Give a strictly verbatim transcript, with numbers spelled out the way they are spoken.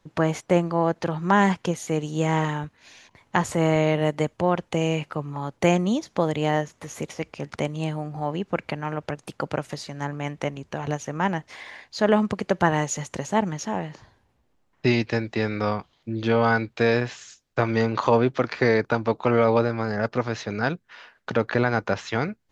Pues tengo otros más que sería hacer deportes como tenis. Podría decirse que el tenis es un hobby porque no lo practico profesionalmente ni todas las semanas. Solo es un poquito para desestresarme, ¿sabes? Sí, te entiendo. Yo antes también hobby porque tampoco lo hago de manera profesional. Creo que la natación.